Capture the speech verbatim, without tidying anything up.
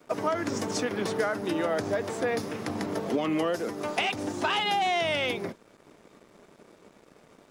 If I were just to describe New York, I'd say one word: exciting!